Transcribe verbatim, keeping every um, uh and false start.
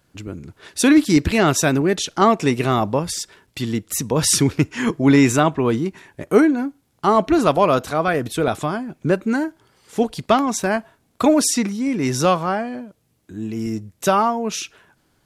Celui qui est pris en sandwich entre les grands boss puis les petits boss ou les, ou les employés, ben eux, là, en plus d'avoir leur travail habituel à faire, maintenant, il faut qu'ils pensent à concilier les horaires, les tâches